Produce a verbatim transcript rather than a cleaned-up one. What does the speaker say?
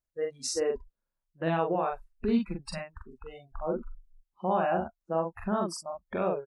Then he said, Thou wife, be content with being pope. Higher thou canst not go.